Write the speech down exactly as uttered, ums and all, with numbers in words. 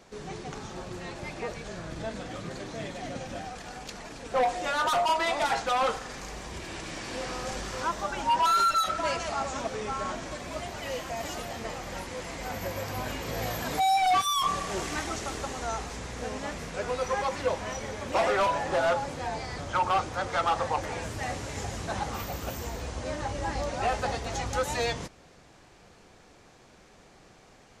Dotterna, ma kom in, Gaston! Ja, kom in! Megmondok a papírok? Papírok, figyelem! Sokan, nem kell már a papír. Gyertek egy kicsit, köszönjük!